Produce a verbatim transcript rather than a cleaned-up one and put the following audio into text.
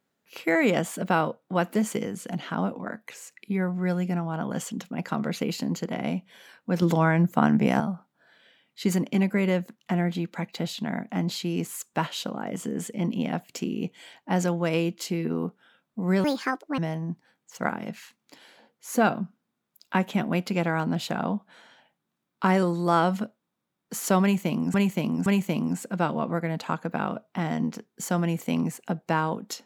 curious about what this is and how it works, you're really going to want to listen to my conversation today with Lauren Fonville. She's an integrative energy practitioner, and she specializes in E F T as a way to really help women thrive. So I can't wait to get her on the show. I love so many things, many things, many things about what we're going to talk about, and so many things about